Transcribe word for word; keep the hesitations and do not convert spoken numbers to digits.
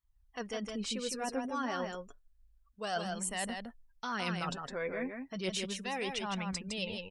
Evidently she was rather wild. Well, he said, I am not a courier, and yet she was very charming to me.